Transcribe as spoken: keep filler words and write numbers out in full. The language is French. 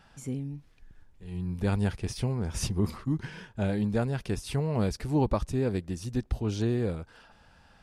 Et une dernière question, merci beaucoup. Euh, une dernière question, est-ce que vous repartez avec des idées de projet euh,